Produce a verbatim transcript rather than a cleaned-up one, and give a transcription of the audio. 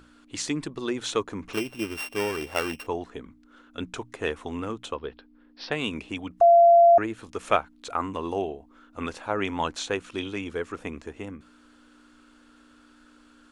He seemed to believe so completely the story Harry told him, and took careful notes of it, saying he would brief of the facts and the law, and that Harry might safely leave everything to him.